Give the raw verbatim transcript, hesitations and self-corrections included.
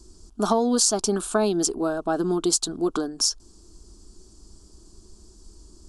The whole was set in a frame, as it were, by the more distant woodlands.